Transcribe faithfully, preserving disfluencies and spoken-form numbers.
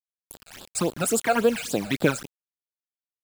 So this is kind of interesting because